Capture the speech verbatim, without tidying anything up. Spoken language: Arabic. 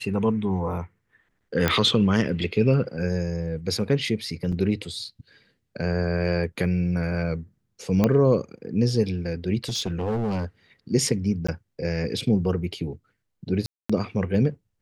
ده برضو آه، حصل معايا قبل كده، آه، بس ما كانش شيبسي، كان دوريتوس. آه، كان آه، في مرة نزل دوريتوس اللي هو لسه جديد ده، آه، اسمه الباربيكيو. دوريتوس ده أحمر غامق.